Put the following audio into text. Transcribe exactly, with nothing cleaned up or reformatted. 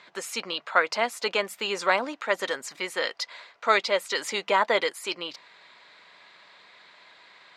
The Sydney protest against the Israeli president's visit. Protesters who gathered at Sydney